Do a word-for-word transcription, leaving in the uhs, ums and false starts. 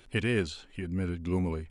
"It is," he admitted gloomily.